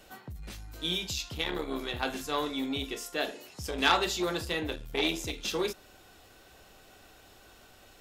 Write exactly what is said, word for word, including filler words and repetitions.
Each camera movement has its own unique aesthetic. So now that you understand the basic choice